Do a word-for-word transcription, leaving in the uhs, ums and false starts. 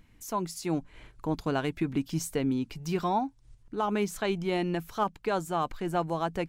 Sanctions contre la République islamique d'Iran. L'armée israélienne frappe Gaza après avoir attaqué